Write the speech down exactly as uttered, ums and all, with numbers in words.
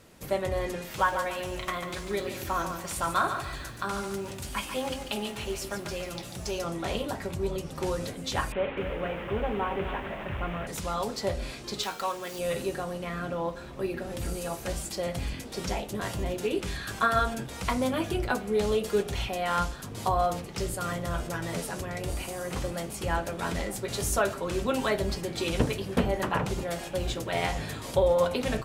Feminine and flattering and really fun for summer. Um, I think any piece from Dion, Dion Lee, like a really good jacket is always good, a lighter jacket for summer as well to, to chuck on when you're, you're going out or, or you're going from the office to, to date night maybe. Um, and then I think a really good pair of designer runners. I'm wearing a pair of Balenciaga runners, which is so cool. You wouldn't wear them to the gym, but you can pair them back with your athleisure wear or even a